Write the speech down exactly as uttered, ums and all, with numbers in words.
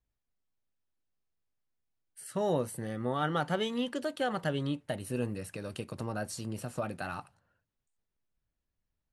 そうですね。もう、あの、まあ、食べに行くときは、まあ、食べに行ったりするんですけど、結構友達に誘われたら。